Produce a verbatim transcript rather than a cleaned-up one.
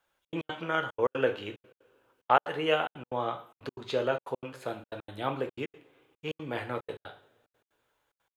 ᱤᱧ ᱟᱯᱱᱟᱨ ᱦᱚᱲ ᱞᱟᱹᱜᱤᱫ ᱟᱫ ᱨᱮᱭᱟᱜ ᱱᱚᱣᱟ ᱫᱩᱠ ᱡᱟᱞᱟ ᱠᱷᱚᱱ ᱥᱟᱱᱛᱟᱱᱟ ᱧᱟᱢ ᱞᱟᱹᱜᱤᱫ ᱤᱧ ᱢᱮᱦᱱᱚᱛ ᱮᱫᱟ।